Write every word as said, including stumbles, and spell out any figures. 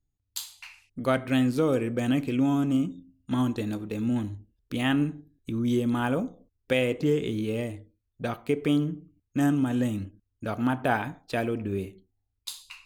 Got Rwenzori bene kilwongo ni Mountain of the Moon pien i wiye malo pe tye iye dok ki piny nen maleng dok matar calo dwe.